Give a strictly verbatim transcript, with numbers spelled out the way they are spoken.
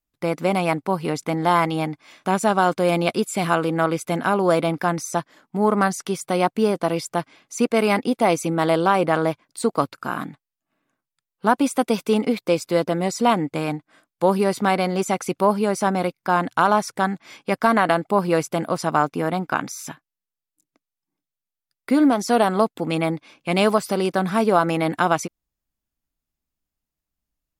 suhteet Venäjän pohjoisten läänien, tasavaltojen ja itsehallinnollisten alueiden kanssa Murmanskista ja Pietarista Siperian itäisimmälle laidalle Tsukotkaan. Lapista tehtiin yhteistyötä myös länteen, Pohjoismaiden lisäksi Pohjois-Amerikkaan, Alaskan ja Kanadan pohjoisten osavaltioiden kanssa. Kylmän sodan loppuminen ja Neuvostoliiton hajoaminen avasi